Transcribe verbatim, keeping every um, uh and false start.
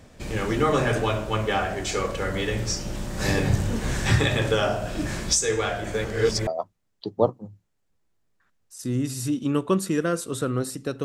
You know, we normally have one one guy who'd show up to our meetings and and uh, say wacky things. Tu cuerpo. Sí, sí, sí. Y no consideras, o sea, no es si te ha